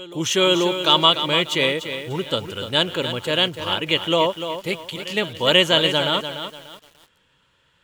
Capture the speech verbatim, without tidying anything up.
कुशळ लोक कामाक मेळचे म्हूण तंत्रज्ञान कर्मचाऱ्यान भार घेतलो तें कितलें बरें जालें जाणा.